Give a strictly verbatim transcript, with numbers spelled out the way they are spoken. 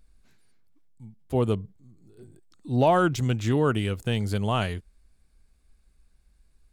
for the large majority of things in life,